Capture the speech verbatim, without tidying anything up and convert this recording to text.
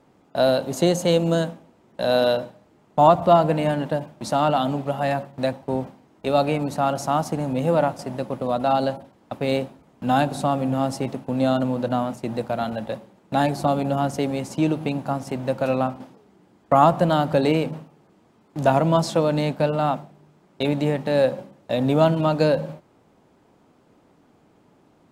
විශේෂයෙන්ම පවත්වාගෙන යන්නට විශාල අනුග්‍රහයක් දැක්වූ ඒ වගේම විශාල ශාසනය මෙහෙවරක් සිද්ධ කොට වදාළ අපේ නායක ස්වාමීන් වහන්සේට පුණ්‍යානුමෝදනාවන් සිද්ධ කරන්නට නායක ස්වාමීන් වහන්සේ මේ සියලු පින්කම් සිද්ධ කරලා ප්‍රාර්ථනා කළේ ධර්ම ශ්‍රවණය කළා ඒ විදිහට නිවන් මඟ